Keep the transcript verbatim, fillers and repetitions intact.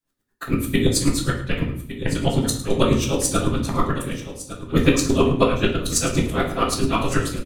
Configuring scripting is an ultimate global shell step of a target with its global budget of seventy-five thousand dollars.